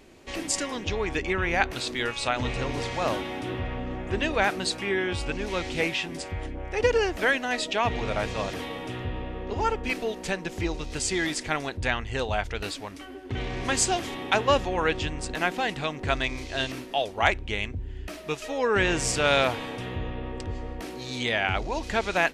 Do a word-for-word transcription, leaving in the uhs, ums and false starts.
you can still enjoy the eerie atmosphere of Silent Hill as well. The new atmospheres, the new locations, they did a very nice job with it, I thought. A lot of people tend to feel that the series kind of went downhill after this one. Myself, I love Origins, and I find Homecoming an alright game, but four is, uh... yeah, we'll cover that